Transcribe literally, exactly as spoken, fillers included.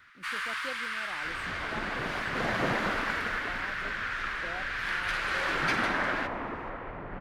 In suo quartier generale si trovava una base per